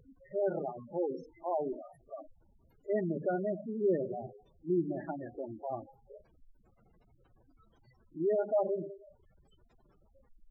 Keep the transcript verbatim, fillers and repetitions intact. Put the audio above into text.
Herran pois aurasta. Emmekä me tiedä, minne hänet on pantu. Pietari